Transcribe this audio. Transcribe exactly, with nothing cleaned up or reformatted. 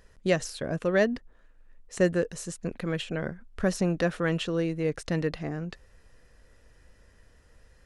"Yes, Sir Ethelred," said the Assistant Commissioner, pressing deferentially the extended hand.